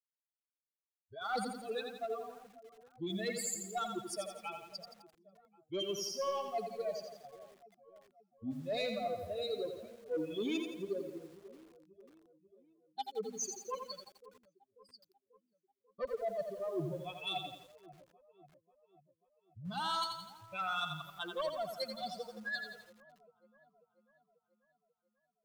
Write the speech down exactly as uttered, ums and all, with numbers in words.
ואז הוא חולם חלום, והנה סולם מוצב ארצה, וראשו מגיע שחר. והנה מלכי אלוקים עולים ויורדים. אנחנו יודעים שכל כך, כל דבר בתורה הוא הוראה. מה החלום הזה, מה זה אומר?